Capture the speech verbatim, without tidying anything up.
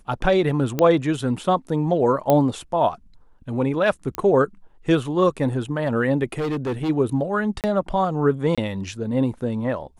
I paid him his wages and something more on the spot, and when he left the court, his look and his manner indicated that he was more intent upon revenge than anything else.